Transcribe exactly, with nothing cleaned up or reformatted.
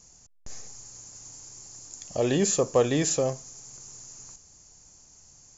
алиса полиса